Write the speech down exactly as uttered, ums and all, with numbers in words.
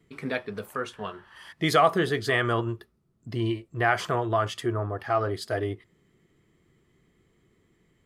conducted the first one. These authors examined the National Longitudinal Mortality Study